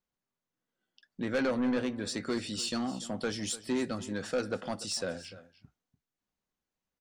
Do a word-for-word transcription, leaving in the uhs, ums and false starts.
Les valeurs numériques de ces coefficients sont ajustées dans une phase d'apprentissage.